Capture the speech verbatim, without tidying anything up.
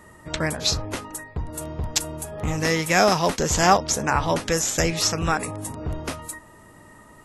printers. And there you go. I hope this helps, and I hope this saves some money.